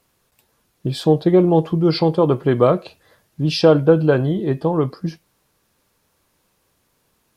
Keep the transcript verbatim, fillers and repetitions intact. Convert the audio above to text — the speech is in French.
Ils sont également tous deux chanteurs de playback, Vishal Dadlani étant le plus.